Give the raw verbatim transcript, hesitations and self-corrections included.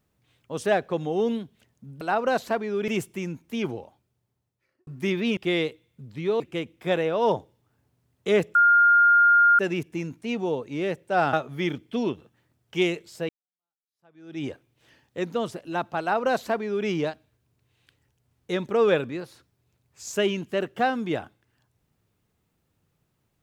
O sea, como un palabra sabiduría distintivo, divino, que Dios que creó este distintivo y esta virtud que se llama sabiduría. Entonces, la palabra sabiduría en Proverbios se intercambia